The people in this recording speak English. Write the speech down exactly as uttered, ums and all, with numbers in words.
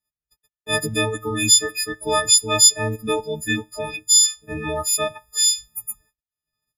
Academic research requires less anecdotal viewpoints and more facts.